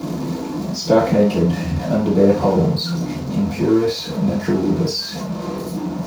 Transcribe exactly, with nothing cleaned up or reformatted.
Stark naked, under their poles, impurus naturalibus.